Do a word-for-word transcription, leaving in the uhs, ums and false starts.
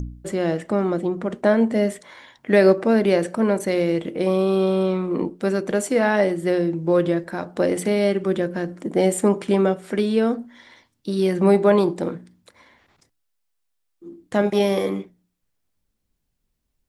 ciudades como más importantes. Luego podrías conocer em, pues otras ciudades de Boyacá. Puede ser, Boyacá es un clima frío y es muy bonito. También.